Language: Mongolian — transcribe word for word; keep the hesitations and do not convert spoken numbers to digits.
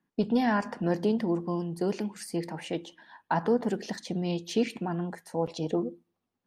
Бидний ард мордын төвөргөн зөөлөн хөрсийг товшиж, адуу туриглах чимээ чигт мананг цуулж ирэв.